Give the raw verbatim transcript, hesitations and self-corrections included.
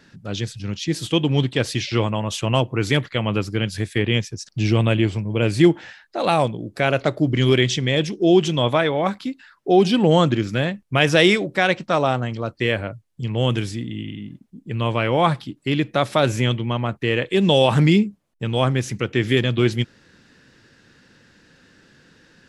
agência de notícias, todo mundo que assiste o Jornal Nacional, por exemplo, que é uma das grandes referências de jornalismo no Brasil, tá lá, o cara está cobrindo o Oriente Médio ou de Nova York ou de Londres, né? Mas aí o cara que está lá na Inglaterra, em Londres e, e Nova York, ele está fazendo uma matéria enorme, enorme assim para a T V, né? Dois minutos.